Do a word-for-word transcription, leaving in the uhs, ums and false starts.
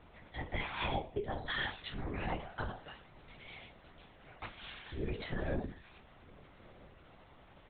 and the head allowed to right up and return.